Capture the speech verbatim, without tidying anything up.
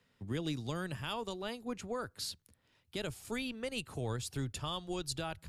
Really learn how the language works. Get a free mini course through tom woods dot com.